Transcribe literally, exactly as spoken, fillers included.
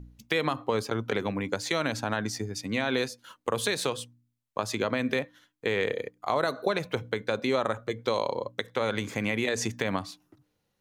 temas, puede ser telecomunicaciones, análisis de señales, procesos, básicamente. Eh, ahora, ¿cuál es tu expectativa respecto, respecto a la ingeniería de sistemas?